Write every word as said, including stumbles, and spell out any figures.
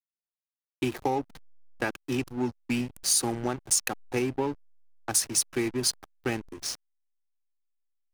He hoped that it would be someone as capable as his previous apprentice.